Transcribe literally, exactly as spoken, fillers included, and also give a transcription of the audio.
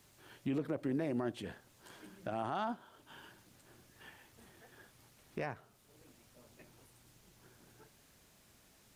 You're looking up your name, aren't you? Uh-huh. Yeah.